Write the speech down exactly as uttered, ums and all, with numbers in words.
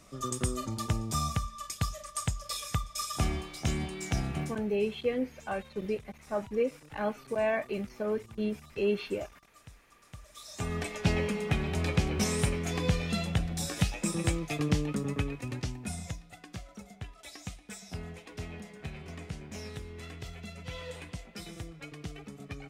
Foundations are to be established elsewhere in Southeast Asia.